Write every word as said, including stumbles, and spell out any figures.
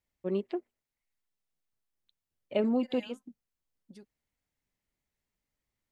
Bonito. Es muy Creo, turístico. yo